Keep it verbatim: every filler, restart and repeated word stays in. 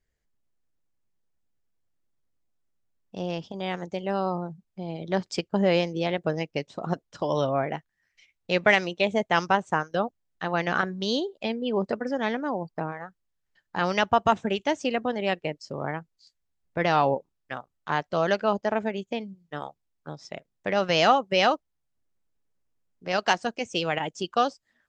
Eh, generalmente los, eh, los chicos de hoy en día le ponen ketchup a todo, ¿verdad? Y para mí que se están pasando, ah, bueno, a mí en mi gusto personal no me gusta, ¿verdad? A una papa frita sí le pondría ketchup, ¿verdad? Pero a- no, a todo lo que vos te referiste, no, no sé. Pero veo, veo, veo casos que sí, ¿verdad? Chicos